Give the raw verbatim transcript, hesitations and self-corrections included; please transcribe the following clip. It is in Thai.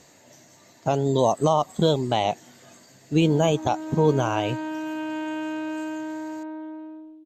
ตำรวจนอกเครื่องแบบวิ่งไล่จับผู้ร้าย